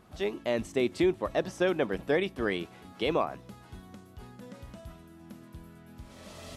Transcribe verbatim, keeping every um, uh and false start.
And stay tuned for episode number thirty-three. Game on!